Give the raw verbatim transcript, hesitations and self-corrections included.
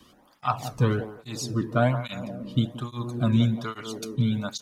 After his retirement, he took an interest in astronomy.